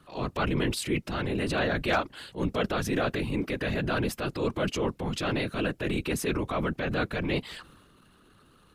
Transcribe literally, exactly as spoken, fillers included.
और parliament street थाने ले जाया गया। उन पर ताज़ीरात हिंद के तहत दानिस्ता तौर पर चोट पहुंचाने, गलत तरीके से रुकावट पैदा करने